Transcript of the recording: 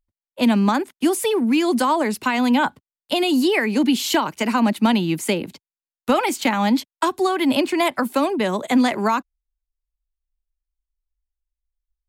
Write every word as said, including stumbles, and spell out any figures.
In a month, you'll see real dollars piling up. In a year, you'll be shocked at how much money you've saved. Bonus challenge, upload an internet or phone bill and let Rock